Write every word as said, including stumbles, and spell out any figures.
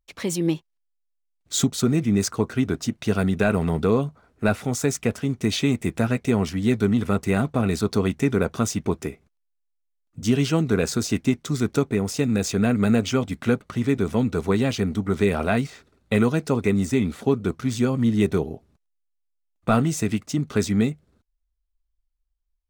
présumé. Soupçonnée d'une escroquerie de type pyramidal en Andorre, la Française Catherine Téché était arrêtée en juillet deux mille vingt et un par les autorités de la Principauté. Dirigeante de la société To The Top et ancienne national manager du club privé de vente de voyages M W R Life, elle aurait organisé une fraude de plusieurs milliers d'euros. Parmi ses victimes présumées,